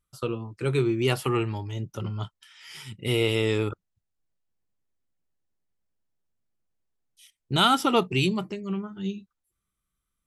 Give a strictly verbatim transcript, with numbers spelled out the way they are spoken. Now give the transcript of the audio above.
solo, creo que vivía solo el momento nomás. Eh, Nada, solo primos tengo nomás ahí.